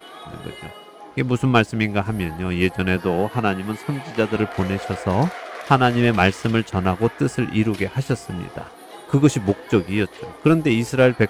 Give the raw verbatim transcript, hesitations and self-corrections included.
거죠. 이게 무슨 말씀인가 하면요. 예전에도 하나님은 선지자들을 보내셔서 하나님의 말씀을 전하고 뜻을 이루게 하셨습니다. 그것이 목적이었죠. 그런데 이스라엘 백